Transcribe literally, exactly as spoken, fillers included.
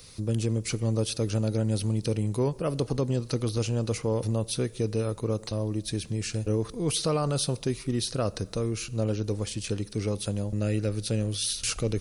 Będziemy przeglądać także nagrania z monitoringu. Prawdopodobnie do tego zdarzenia doszło w nocy, kiedy akurat na ulicy jest mniejszy ruch. Ustalane są w tej chwili straty. To już należy do właścicieli, którzy ocenią, na ile wycenią szkody,